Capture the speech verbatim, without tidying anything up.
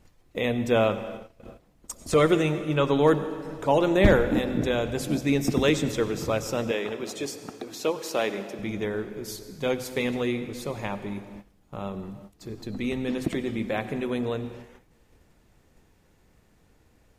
And uh, so everything, you know, the Lord called him there, and uh, this was the installation service last Sunday, and it was just, it was so exciting to be there. It was, Doug's family was so happy um, to, to be in ministry, to be back in New England.